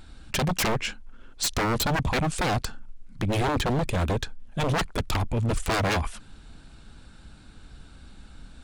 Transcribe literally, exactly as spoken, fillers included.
to the church, stole to the pot of fat, began to look at it, and licked the top of the fat off.